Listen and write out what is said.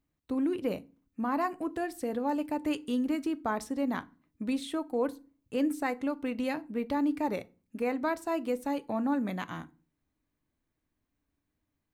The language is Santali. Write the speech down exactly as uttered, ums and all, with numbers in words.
ᱛᱩᱞᱩᱡ ᱨᱮ ᱢᱟᱨᱟᱝ ᱩᱛᱟᱹᱨ ᱥᱮᱨᱣᱟ ᱞᱮᱠᱟᱛᱮ ᱤᱝᱨᱮᱡᱤ ᱯᱟᱹᱨᱥᱤ ᱨᱮᱱᱟᱜ ᱵᱤᱥᱥᱚᱠᱳᱥ ᱮᱱᱥᱟᱭᱠᱞᱳᱯᱤᱰᱤᱭᱟ ᱵᱨᱤᱴᱟᱱᱤᱠᱟ ᱨᱮ ᱜᱮᱞᱵᱟᱨ ᱥᱟᱭ ᱜᱮᱥᱟᱭ ᱚᱱᱚᱞ ᱢᱮᱱᱟᱜᱼᱟ ᱾